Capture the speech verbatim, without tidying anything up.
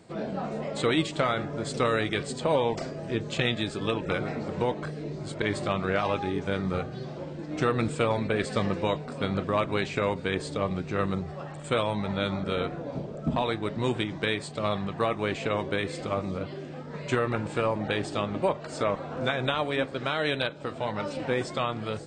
So each time the story gets told, it changes a little bit. The book is based on reality, then the German film based on the book, then the Broadway show based on the German film, and then the Hollywood movie based on the Broadway show based on the German film based on the book. So now we have the marionette performance based on the